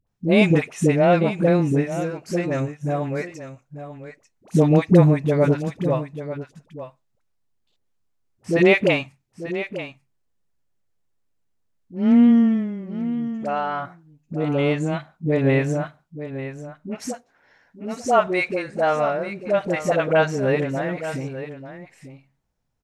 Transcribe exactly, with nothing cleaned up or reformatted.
Hendrick, será? Então, vezes, não sei não. Realmente, realmente. Sou muito ruim de jogador de futebol. Jogador de futebol. Seria quem? Seria quem? Hum, tá. Beleza, beleza, beleza. Não, sa não sabia que ele tava. Eu pensei que era brasileiro, né? Enfim.